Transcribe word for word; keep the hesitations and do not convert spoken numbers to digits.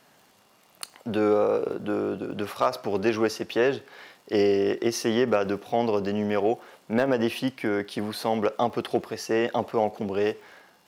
de, de, de, de phrases pour déjouer ces pièges et essayer bah, de prendre des numéros, même à des filles que, qui vous semblent un peu trop pressées, un peu encombrées.